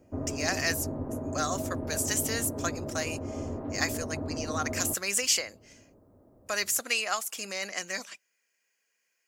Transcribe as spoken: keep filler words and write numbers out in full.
idea as well for businesses, plug and play. I feel like we need a lot of customization. But if somebody else came in and they're like,